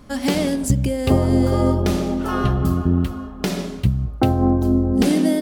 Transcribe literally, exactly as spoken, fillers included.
Our hands again.